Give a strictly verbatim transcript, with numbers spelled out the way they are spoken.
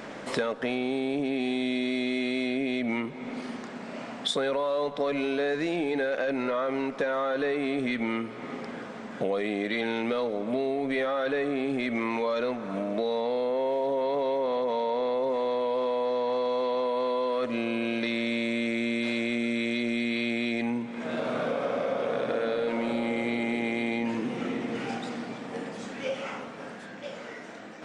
مستقيم صراط الذين أنعمت عليهم غير المغضوب عليهم ولا الضالين آمين.